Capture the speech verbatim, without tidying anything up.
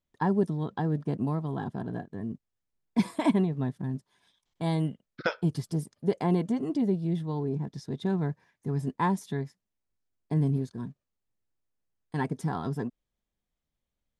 I would I would get more of a laugh out of that than any of my friends. And it just does, and it didn't do the usual, we have to switch over. There was an asterisk, and then he was gone. And I could tell. I was like,